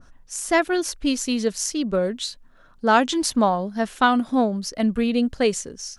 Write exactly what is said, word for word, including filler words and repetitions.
Several species of seabirds, large and small, have found homes and breeding places.